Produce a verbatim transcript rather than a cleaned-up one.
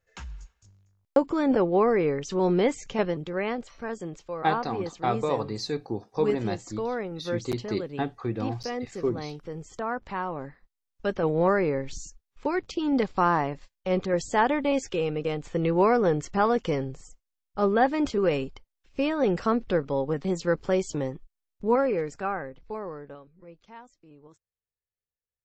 Oakland The Warriors will miss Kevin Durant's presence for obvious reasons. Attendre à bord des secours problématiques c'eût été imprudence et folie. Length and star power. But the Warriors, fourteen to five, enter Saturday's game against the New Orleans Pelicans, eleven to eight, feeling comfortable with his replacement. Warriors guard forward Omri Caspi will